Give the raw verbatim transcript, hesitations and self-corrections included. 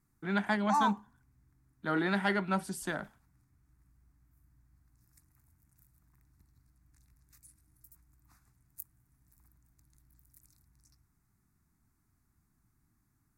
لقينا حاجة مثلا، اه. لو لقينا حاجة بنفس السعر.